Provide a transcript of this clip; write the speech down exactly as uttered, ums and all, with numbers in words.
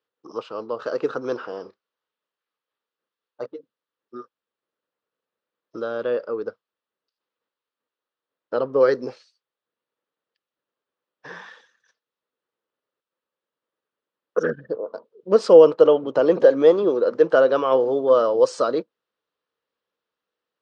ما شاء الله، خ أكيد خَد مِنحة يعني. أكيد. إمم. ده رايق أوي ده. يا رب وعدنا. بُص، هو أنت لو اتعلّمت ألماني واتقدّمت على جامعة وهو وَصّى عليك